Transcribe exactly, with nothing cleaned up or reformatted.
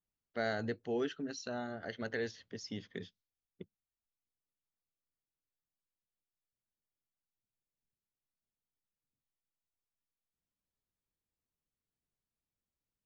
para depois começar as matérias específicas.